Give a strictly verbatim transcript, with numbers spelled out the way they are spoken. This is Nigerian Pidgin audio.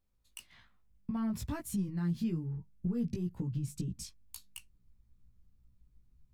Mount Patti na hill wey dey Kogi State.